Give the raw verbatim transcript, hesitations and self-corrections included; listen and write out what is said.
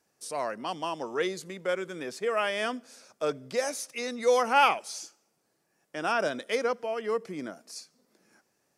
Sorry, my mama raised me better than this. Here I am, a guest in your house, and I done ate up all your peanuts.